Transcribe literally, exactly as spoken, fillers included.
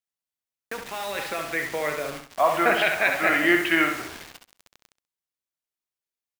He'll polish something for them. I'll do, I'll do a YouTube